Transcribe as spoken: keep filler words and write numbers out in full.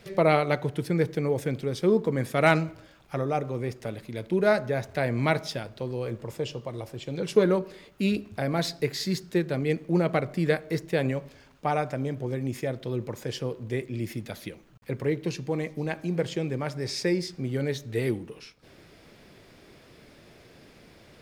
Para la construcción de este nuevo centro de salud comenzarán a lo largo de esta legislatura, ya está en marcha todo el proceso para la cesión del suelo y además existe también una partida este año para también poder iniciar todo el proceso de licitación. El proyecto supone una inversión de más de seis millones de euros.